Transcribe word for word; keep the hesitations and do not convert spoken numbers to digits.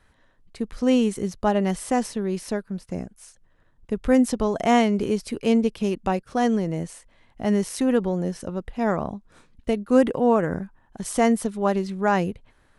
To please is but an accessory circumstance. The principal end is to indicate by cleanliness and the suitableness of apparel that good order, a sense of what is right,